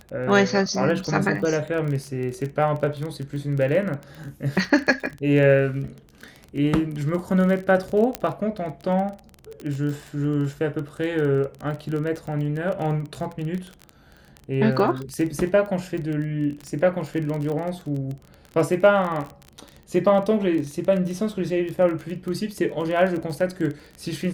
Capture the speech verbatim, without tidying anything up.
Euh, ouais, ça, c'est, alors là, je commence un peu à la faire, mais c'est, c'est pas un papillon, c'est plus une baleine. et, euh, et je me chronomètre pas trop. Par contre, en temps, je, je, je fais à peu près euh, un kilomètre en une heure, en trente minutes. Et, D'accord. Euh, c'est, c'est pas quand je fais de, c'est pas quand je fais de l'endurance ou, enfin, c'est pas un, c'est pas un temps que j'ai, c'est pas une distance que j'essaie de faire le plus vite possible. C'est en général, je constate que si je fais une